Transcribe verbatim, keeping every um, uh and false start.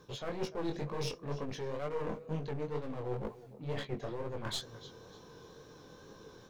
Los adversarios políticos lo consideraron un temido demagogo y agitador de masas.